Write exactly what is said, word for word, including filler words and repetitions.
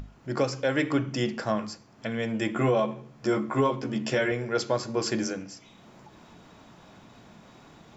Because every good deed counts, and when they grow up, they'll grow up to be caring, responsible citizens.